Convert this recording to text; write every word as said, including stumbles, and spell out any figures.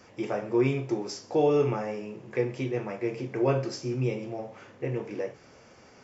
If I'm going to scold my grandkid then my grandkid don't want to see me anymore then they'll be like